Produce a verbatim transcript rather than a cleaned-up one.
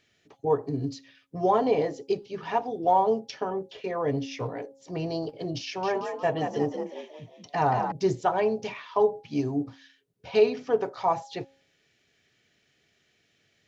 important. One is if you have long-term care insurance, meaning insurance that is in, uh, designed to help you pay for the cost of